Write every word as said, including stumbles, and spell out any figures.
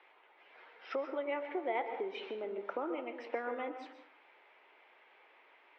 Shortly after that, his human cloning experiments